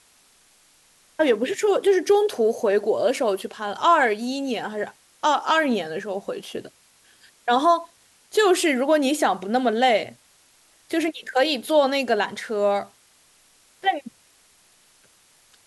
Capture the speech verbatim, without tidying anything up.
啊，也不是说就是中途回国的时候去攀的，二一年还是二二年的时候回去的。然后就是如果你想不那么累，就是你可以坐那个缆车。但